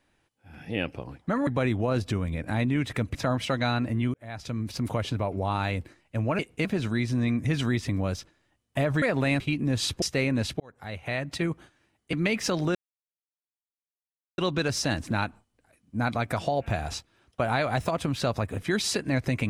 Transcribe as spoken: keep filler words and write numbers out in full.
Yeah, Paulie. Remember, everybody was doing it. I knew to compete Armstrong on, and you asked him some questions about why. And what if his reasoning, his reasoning was, every I land in this sport, stay in this sport, I had to. It makes a little, little bit of sense, not, not like a hall pass. But I, I thought to myself, like, if you're sitting there thinking,